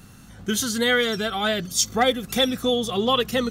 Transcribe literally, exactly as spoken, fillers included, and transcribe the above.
This is an area that I had sprayed with chemicals, a lot of chemicals.